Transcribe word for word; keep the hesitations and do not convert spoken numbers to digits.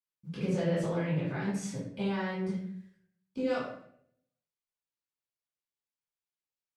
because it is a learning difference. And, you know,